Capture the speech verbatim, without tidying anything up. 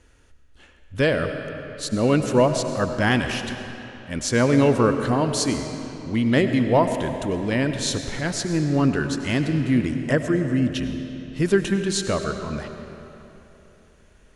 There, snow and frost are banished, and sailing over a calm sea, we may be wafted to a land surpassing in wonders and in beauty every region hitherto discovered on the